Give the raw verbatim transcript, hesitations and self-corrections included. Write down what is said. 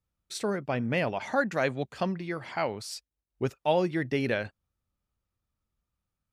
store it by mail. A hard drive will come to your house with all your data